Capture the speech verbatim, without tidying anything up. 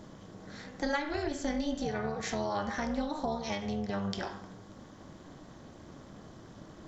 The library recently did a roadshow on Han Yong Hong and Lim Leong Geok.